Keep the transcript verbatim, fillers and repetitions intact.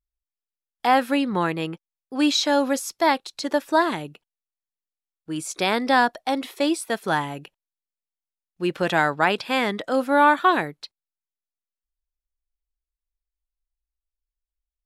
Every morning, we show respect to the flag. We stand up and face the flag. We put our right hand over our heart.